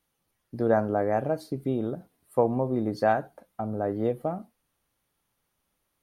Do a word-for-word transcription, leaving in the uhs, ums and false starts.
Durant la Guerra Civil fou mobilitzat amb la lleva.